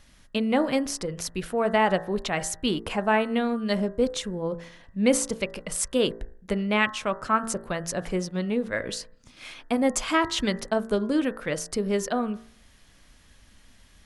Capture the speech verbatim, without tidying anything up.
In no instance before that of which I speak have I known the habitual mystific escape the natural consequence of his maneuvers, an attachment of the ludicrous to his own